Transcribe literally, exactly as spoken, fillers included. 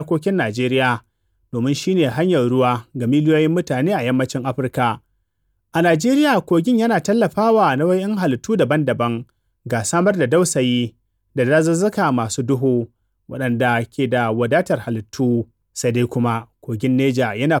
harkokin Najeriya domin shi ne hanyar ruwa ga miliyoyin mutane a yammacin Afirka. A Najeriya, kogin yana tallafawa nau'o'in halittu daban-daban ga samar da dausayi da dazuzzuka masu duhu waɗanda ke da wadatar halittu. Sai dai kuma kogin Neja yana